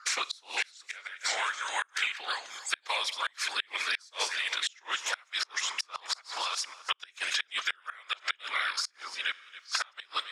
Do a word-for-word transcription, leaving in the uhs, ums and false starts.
foot soldiers gathered more and more people. They paused briefly when they saw the destroyed copies of themselves in plasma, but they continued their roundup anyway. Tommy looked